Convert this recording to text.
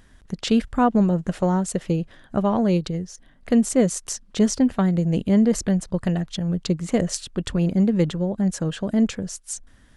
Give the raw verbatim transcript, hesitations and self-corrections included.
The chief problem of the philosophy of all ages consists just in finding the indispensable connection which exists between individual and social interests.